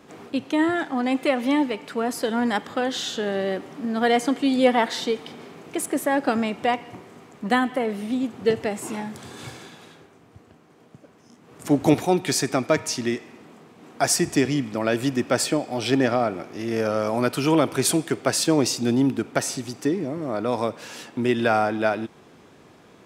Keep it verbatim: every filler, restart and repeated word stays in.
Et quand on intervient avec toi selon une approche, euh, une relation plus hiérarchique, qu'est-ce que ça a comme impact dans ta vie de patient? Il faut comprendre que cet impact, il est assez terrible dans la vie des patients en général. Et euh, on a toujours l'impression que patient est synonyme de passivité. Hein, alors, mais la, la,